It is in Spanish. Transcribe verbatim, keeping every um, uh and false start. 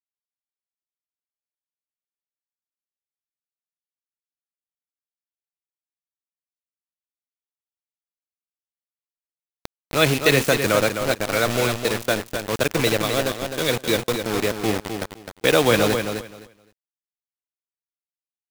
No, es interesante, la verdad que es una carrera muy interesante. Otra que me llamaba la atención era estudiar con seguridad pública. Pero bueno, bueno.